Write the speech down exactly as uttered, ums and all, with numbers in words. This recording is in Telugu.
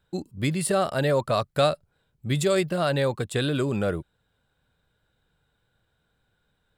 బిదిశా అనే ఒక అక్క, బిజోయిత అనే ఒక చెల్లెలు ఉన్నారు.